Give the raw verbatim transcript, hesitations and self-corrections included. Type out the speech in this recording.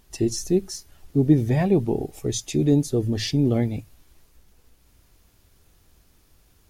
Statistics will be valuable for students of machine learning.